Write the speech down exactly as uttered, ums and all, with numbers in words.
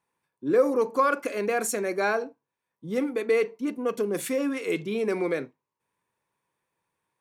lewru korka e nder Sénégal yimɓe ɓe tiitnoto no feewi e diine mumen.